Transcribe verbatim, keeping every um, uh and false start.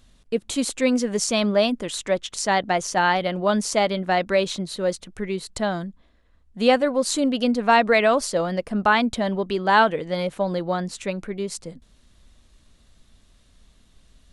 If two strings of the same length are stretched side by side and one set in vibration so as to produce tone, the other will soon begin to vibrate also, and the combined tone will be louder than if only one string produced it.